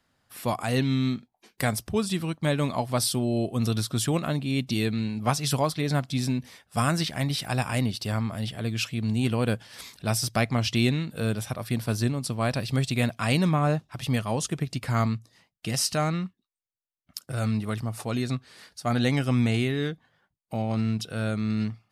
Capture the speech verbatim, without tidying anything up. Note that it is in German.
vor allem ganz positive Rückmeldungen, auch was so unsere Diskussion angeht. Die, was ich so rausgelesen habe, diesen waren sich eigentlich alle einig. Die haben eigentlich alle geschrieben, nee Leute, lasst das Bike mal stehen, äh, das hat auf jeden Fall Sinn und so weiter. Ich möchte gerne eine Mal, habe ich mir rausgepickt, die kam gestern, ähm, die wollte ich mal vorlesen. Es war eine längere Mail und ähm,